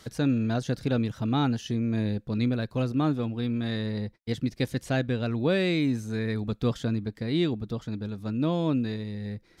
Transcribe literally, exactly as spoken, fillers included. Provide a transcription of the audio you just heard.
בעצם מאז שהתחילה המלחמה, אנשים פונים אליי כל הזמן ואומרים, יש מתקפת סייבר על ווייז, הוא בטוח שאני בקהיר, הוא בטוח שאני בלבנון,